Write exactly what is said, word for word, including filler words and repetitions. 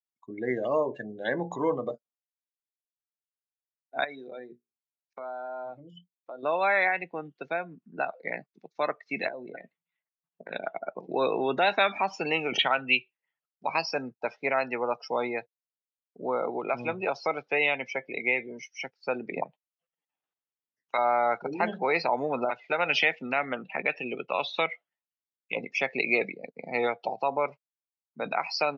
كلية آه، كان أيام الكورونا بقى. أيوه، أيوه. ف اهم. فاللي هو يعني كنت فاهم، لأ يعني كنت باتفرّج كتير أوي يعني. آآ و وده فاهم حسّن الEnglish عندي، وحسّن التفكير عندي برضك شوية، و والأفلام إمم. دي أثّرت فيّا يعني بشكل إيجابي مش بشكل سلبي يعني. فكانت حاجة والله كويسة عمومًا، الأفلام أنا شايف إنها من الحاجات اللي بتأثّر يعني بشكل إيجابي يعني، هي تعتبر من أحسن